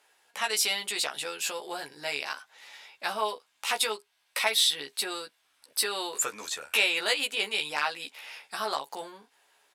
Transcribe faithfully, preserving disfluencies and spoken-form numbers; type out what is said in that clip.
他的先生就讲就是说我很累啊，然后他就开始就就愤怒起来，给了一点点压力，然后老公